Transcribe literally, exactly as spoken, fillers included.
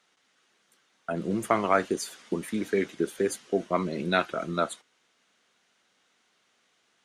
Ein umfangreiches und vielfältiges Festprogramm erinnerte an das